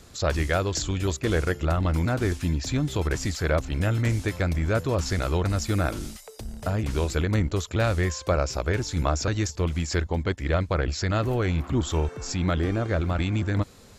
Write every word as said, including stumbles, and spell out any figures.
allegados suyos que le reclaman una definición sobre si será finalmente candidato a senador nacional. Hay dos elementos claves para saber si Massa y Stolbizer competirán para el Senado e incluso, si Malena Galmarini de